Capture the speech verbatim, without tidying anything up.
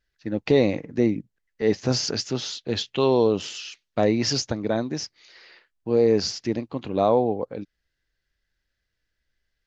sino que de estas, estos, estos países tan grandes, pues tienen controlado el